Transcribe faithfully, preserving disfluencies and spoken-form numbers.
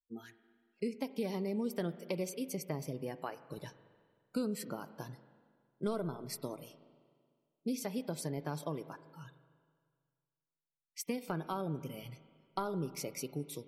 Yhtäkkiä hän ei muistanut edes itsestäänselviä paikkoja. Kungsgatan, Norrmalmstorg. Missä hitossa ne taas olivatkaan? Stefan Almgren, Almikseksi kutsuttu,